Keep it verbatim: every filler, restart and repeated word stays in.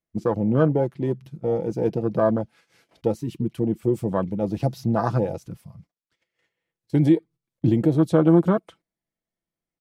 die auch in Nürnberg lebt, äh, als ältere Dame, dass ich mit Toni Pföhl verwandt bin. Also ich habe es nachher erst erfahren. Sind Sie linker Sozialdemokrat?